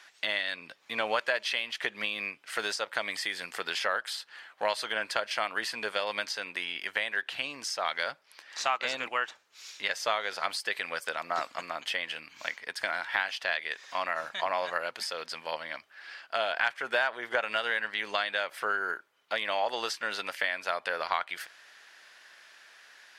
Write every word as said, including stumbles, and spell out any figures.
and you know what that change could mean for this upcoming season for the Sharks. We're also going to touch on recent developments in the Evander Kane saga. Saga is a good word. Yeah, sagas. I'm sticking with it. I'm not. I'm not changing. Like it's gonna hashtag it on our on all of our episodes involving him. Uh, after that, we've got another interview lined up for uh, you know all the listeners and the fans out there, the hockey. F-